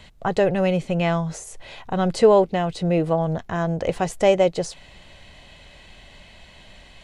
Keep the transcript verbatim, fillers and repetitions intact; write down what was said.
I don't know anything else, and I'm too old now to move on, and if I stay there just